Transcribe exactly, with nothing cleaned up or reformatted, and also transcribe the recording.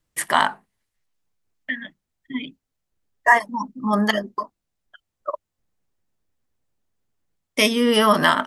ですか？はい。はい、問題っっていうような